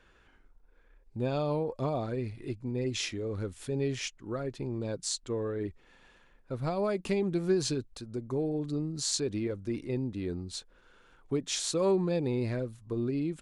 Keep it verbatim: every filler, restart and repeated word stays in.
Now I, Ignacio, have finished writing that story of how I came to visit the golden city of the Indians, which so many have believed